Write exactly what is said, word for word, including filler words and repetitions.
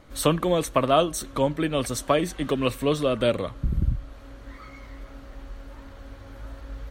Són com els pardals que omplin els espais i com les flors de la terra.